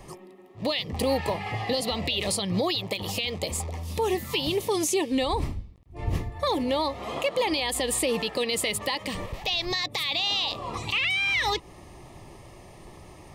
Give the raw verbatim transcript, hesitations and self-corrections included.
Buen truco. Los vampiros son muy inteligentes. ¡Por fin funcionó! ¡Oh, no! ¿Qué planea hacer Sadie con esa estaca? ¡Te mataré!